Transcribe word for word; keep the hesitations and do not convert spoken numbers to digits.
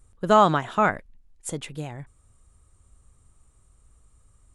"With all my heart," said Tregear.